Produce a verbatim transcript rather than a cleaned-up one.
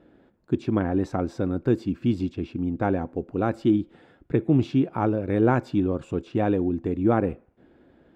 cât și mai ales al sănătății fizice și mentale a populației, precum și al relațiilor sociale ulterioare.